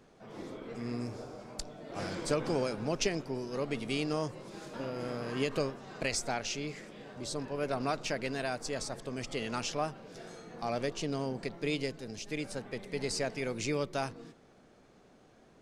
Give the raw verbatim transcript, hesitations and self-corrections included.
Mm, celkovo v močenku robiť víno je to pre starších. By som povedal, mladšia generácia sa v tom ešte nenašla, ale väčšinou, keď príde ten štyridsaťpäť päťdesiaty rok života,